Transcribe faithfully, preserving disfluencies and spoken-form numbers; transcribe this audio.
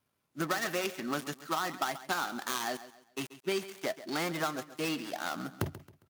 The renovation was described by some as a spaceship landed on the stadium.